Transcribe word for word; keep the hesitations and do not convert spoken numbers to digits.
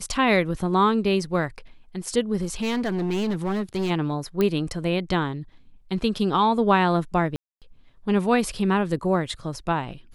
was tired with a long day's work, and stood with his hand on the mane of one of the animals, waiting till they had done, and thinking all the while of Barbie, when a voice came out of the gorge close by.